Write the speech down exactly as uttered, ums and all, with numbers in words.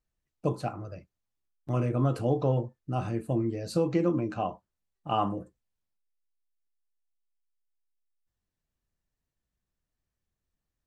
督責我哋。我哋咁嘅禱告，那係奉耶穌基督名求，阿門。